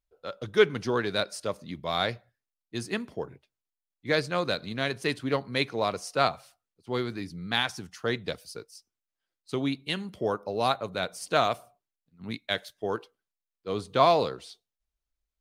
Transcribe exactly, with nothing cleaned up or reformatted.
a good majority of that stuff that you buy is imported. You guys know that. In the United States, we don't make a lot of stuff. That's why we have these massive trade deficits. So we import a lot of that stuff, and we export those dollars.